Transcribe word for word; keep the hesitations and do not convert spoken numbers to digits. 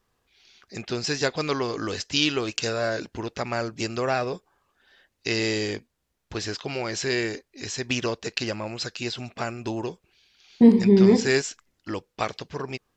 Entonces ya cuando lo, lo estilo y queda el puro tamal bien dorado, eh, pues es como ese, ese virote que llamamos aquí, es un pan duro. Ujú. Entonces lo parto por mi